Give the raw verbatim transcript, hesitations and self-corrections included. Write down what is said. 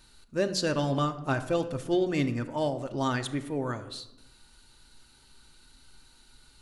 Then, said Alma, I felt the full meaning of all that lies before us.